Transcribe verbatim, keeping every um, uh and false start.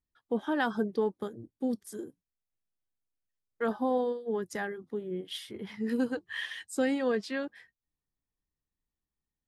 我换了很多本，不止，然后我家人不允许，所以我就